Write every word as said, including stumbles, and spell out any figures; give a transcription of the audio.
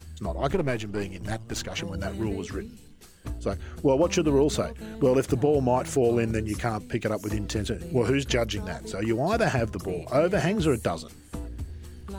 It's not. I could imagine being in that discussion when that rule was written. It's like, well, what should the rule say? Well, if the ball might fall in, then you can't pick it up within ten seconds. Well, who's judging that? So you either have the ball overhangs or it doesn't.